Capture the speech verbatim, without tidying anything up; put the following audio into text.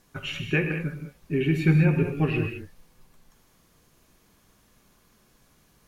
Architecte et gestionnaire de projet.